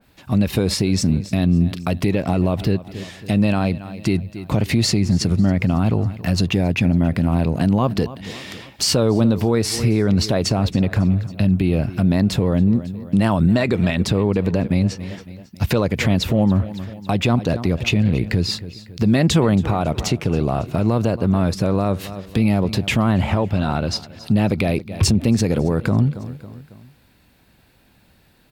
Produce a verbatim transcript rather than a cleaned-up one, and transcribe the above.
on their first season, and I did it. I loved it. And then I did quite a few seasons of American Idol as a judge on American Idol and loved it. So when The Voice here in the States asked me to come and be a, a mentor, and now a mega mentor, whatever that means, I feel like a transformer. I jumped at the opportunity because the mentoring part I particularly love. I love that the most. I love being able to try and help an artist navigate some things they got to work on.